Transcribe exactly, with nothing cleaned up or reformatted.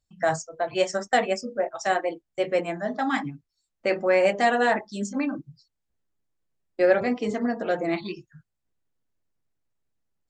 total. Y eso estaría súper, o sea, del- dependiendo del tamaño, te puede tardar quince minutos. Yo creo que en quince minutos lo tienes listo.